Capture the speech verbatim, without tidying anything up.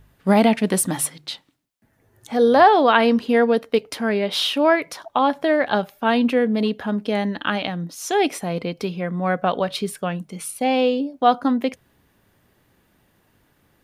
right after this message. Hello, I am here with Victoria Short, author of Find Your Mini Pumpkin. I am so excited to hear more about what she's going to say. Welcome, Victoria.